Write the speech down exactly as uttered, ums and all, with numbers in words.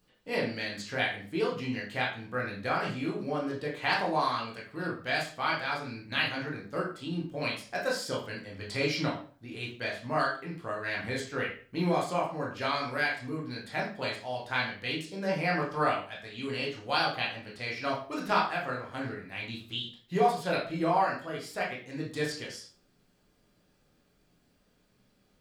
In men's track and field, junior captain Brendan Donahue won the decathlon with a career best five thousand nine hundred thirteen points at the Sylvan Invitational, the eighth best mark in program history. Meanwhile, sophomore John Rex moved into tenth place all-time at Bates in the hammer throw at the U N H Wildcat Invitational with a top effort of one hundred ninety feet. He also set a P R and placed second in the discus.